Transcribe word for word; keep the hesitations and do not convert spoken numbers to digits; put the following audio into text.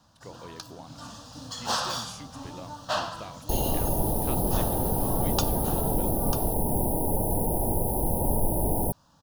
og Jaguarerne. De resterende syv spillere på startopstillingen er Carsten Nielsen og enogtyve spillere.